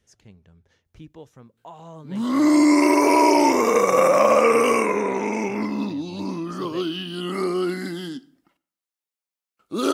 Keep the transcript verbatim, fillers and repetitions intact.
kingdom. People from all nations. so they,